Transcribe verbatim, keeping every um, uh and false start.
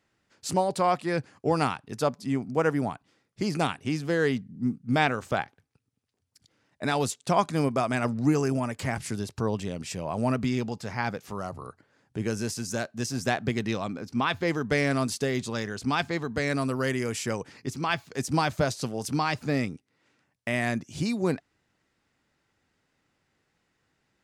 Small talk you or not. It's up to you, whatever you want. He's not. He's very matter of fact. And I was talking to him about, man, I really want to capture this Pearl Jam show. I want to be able to have it forever because this is that this is that big a deal. I'm, it's my favorite band on stage later. It's my favorite band on the radio show. It's my it's my festival. It's my thing. And he went